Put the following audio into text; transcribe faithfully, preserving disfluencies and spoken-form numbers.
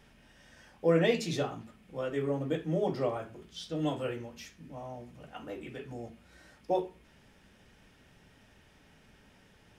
Or an eighties amp, where they were on a bit more drive, but still not very much, well, maybe a bit more. But